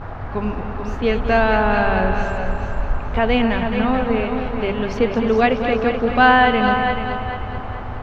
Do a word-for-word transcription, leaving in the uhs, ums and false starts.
con ciertas cadenas, ¿no? de, de los ciertos lugares que hay que ocupar en